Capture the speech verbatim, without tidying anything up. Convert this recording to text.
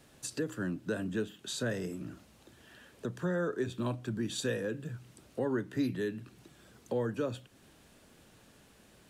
It's different than just saying. The prayer is not to be said or repeated or just